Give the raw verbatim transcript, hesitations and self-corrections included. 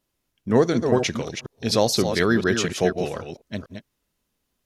Northern Portugal is also very rich in folklore and